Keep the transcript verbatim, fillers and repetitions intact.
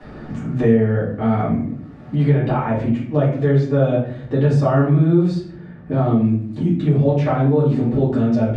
they're um, you're gonna die if you like. There's the the disarm moves. Um, you, you hold triangle and you can pull guns out of